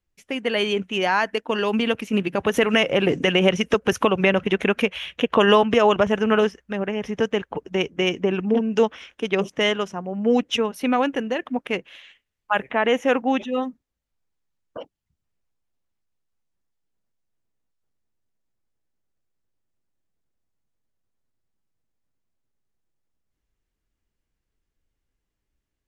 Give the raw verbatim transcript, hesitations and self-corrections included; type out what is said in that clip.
y de la identidad de Colombia y lo que significa pues ser un, e- el- del ejército pues colombiano, que yo creo que, que Colombia vuelva a ser de uno de los mejores ejércitos del, co- de, de- del mundo, que yo a ustedes los amo mucho. ¿Sí me hago entender? Como que marcar ese orgullo.